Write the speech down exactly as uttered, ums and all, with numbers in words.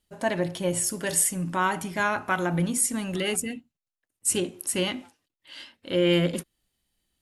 Perché è super simpatica, parla benissimo inglese. Sì, sì. E,